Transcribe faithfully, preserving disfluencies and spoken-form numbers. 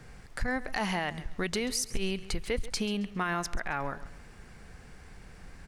Curve ahead. Reduce speed to fifteen miles per hour.